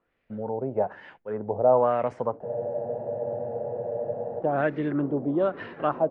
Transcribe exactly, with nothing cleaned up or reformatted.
مرورية. وليد بهراوة رصدت هذه المندوبية راحت